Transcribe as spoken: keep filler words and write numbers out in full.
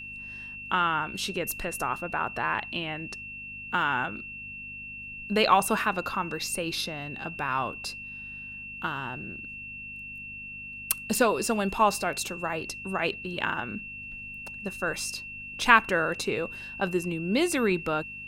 Um, she gets pissed off about that. And um, they also have a conversation about... Um, so so when Paul starts to write write the um, the first chapter or two of this new Misery book,